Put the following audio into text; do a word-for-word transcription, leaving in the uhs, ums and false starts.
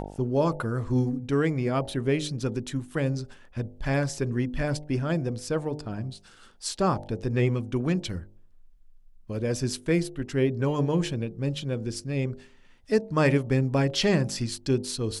The walker, who, during the observations of the two friends, had passed and repassed behind them several times, stopped at the name of De Winter. But as his face betrayed no emotion at mention of this name, it might have been by chance he stood so